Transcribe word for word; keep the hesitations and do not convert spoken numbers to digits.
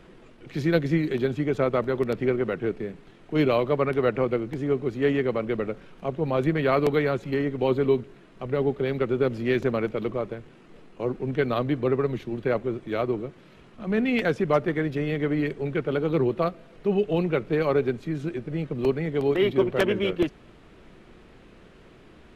किसी ना किसी एजेंसी के साथ आपने कोई नथी करके बैठे होते हैं, कोई राव का बन के बैठा होता है, किसी का कोई सी आई ए का बन के बैठा। आपको माजी में याद होगा यहाँ सी आई ए के बहुत से लोग अपने आप को क्लेम करते थे अब सी आई ए से हमारे ताल्लुकात हैं, और उनके नाम भी बड़े बड़े मशहूर थे, आपको याद होगा। हमें नहीं ऐसी बातें कहनी चाहिए कि भाई उनके तलक अगर होता तो वो ओन करते, और एजेंसीज इतनी कमजोर नहीं है कि वो